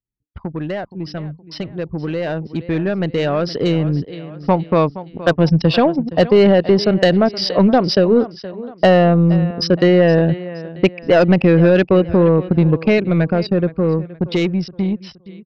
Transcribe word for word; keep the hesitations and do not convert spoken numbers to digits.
populært, ligesom ting bliver populære i bølger, men det er også en form for repræsentation af det her. Det er sådan Danmarks ungdom ser ud. Um, så det, det, man kan jo høre det både på, på din vokal, men man kan også høre det på, på J V's beats.